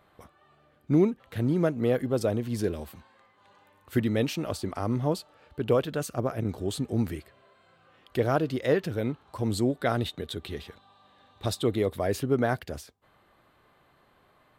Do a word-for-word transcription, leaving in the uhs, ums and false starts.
Nun kann niemand mehr über seine Wiese laufen. Für die Menschen aus dem Armenhaus bedeutet das aber einen großen Umweg. Gerade die Älteren kommen so gar nicht mehr zur Kirche. Pastor Georg Weißel bemerkt das.